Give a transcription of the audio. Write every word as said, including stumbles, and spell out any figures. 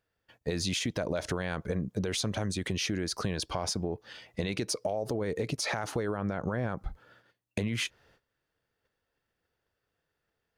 is you shoot that left ramp, and there's sometimes you can shoot it as clean as possible, and it gets all the way, it gets halfway around that ramp, and you sh-